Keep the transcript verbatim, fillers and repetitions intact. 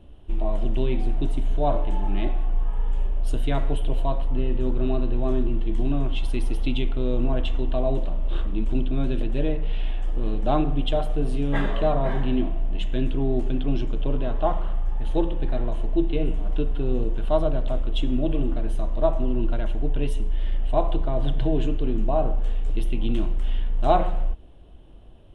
a avut două execuții foarte bune, să fie apostrofat de, de o grămadă de oameni din tribună și să-i se strige că nu are ce căuta la UTA. Din punctul meu de vedere, Dan Gubici astăzi chiar a avut ghinion. Deci pentru, pentru un jucător de atac, efortul pe care l-a făcut el, atât pe faza de atac, cât și modul în care s-a apărat, modul în care a făcut pressing, faptul că a avut două juturi în bară, este ghinion. Dar